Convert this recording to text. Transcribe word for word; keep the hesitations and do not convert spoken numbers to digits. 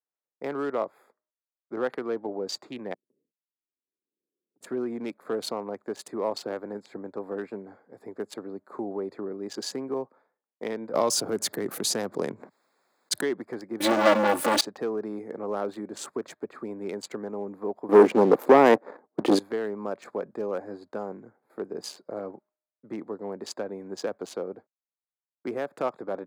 and Rudolph. The record label was T-Net. It's really unique for a song like this to also have an instrumental version. I think that's a really cool way to release a single, and also it's great for sampling. It's great because it gives you a lot more versatility and allows you to switch between the instrumental and vocal version on the fly, which is very much what Dilla has done for this uh, beat we're going to study in this episode. We have talked about it